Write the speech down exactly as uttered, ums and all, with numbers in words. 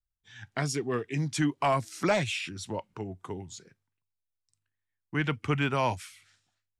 as it were, into our flesh, is what Paul calls it. We're to put it off.